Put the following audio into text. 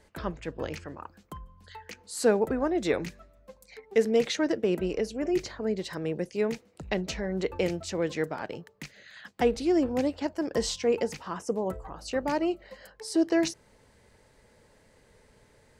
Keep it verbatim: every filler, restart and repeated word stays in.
comfortably for mom. So what we want to do is make sure that baby is really tummy to tummy with you and turned in towards your body. Ideally, we want to get them as straight as possible across your body so they're